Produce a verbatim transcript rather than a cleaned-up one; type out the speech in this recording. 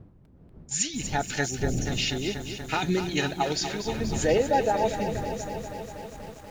Sie, Herr Präsident Trichet, haben in Ihren Ausführungen selber darauf hingewiesen.